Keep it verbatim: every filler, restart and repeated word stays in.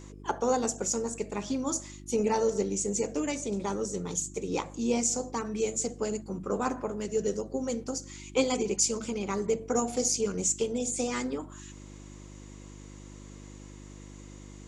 a todas las personas que trajimos sin grados de licenciatura y sin grados de maestría. Y eso también se puede comprobar por medio de documentos en la Dirección General de Profesiones, que en ese año